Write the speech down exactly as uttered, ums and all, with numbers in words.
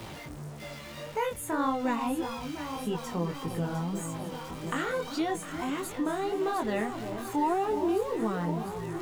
That's all right, he told the girls. I'll just ask my mother for a new one.